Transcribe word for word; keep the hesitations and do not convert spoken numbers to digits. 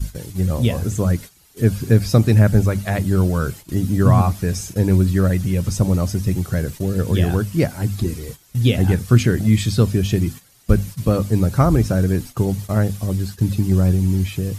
thing, you know, yeah. It's like if, if something happens like at your work, your mm-hmm. office, and it was your idea, but someone else is taking credit for it or yeah. your work. Yeah, I get it. Yeah, I get it for sure. You should still feel shitty. But but in the comedy side of it, it's cool. All right, I'll just continue writing new shit.